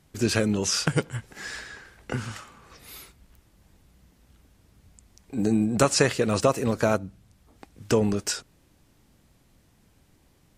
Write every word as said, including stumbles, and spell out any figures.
liefdeshendels. Dat zeg je, en als dat in elkaar dondert,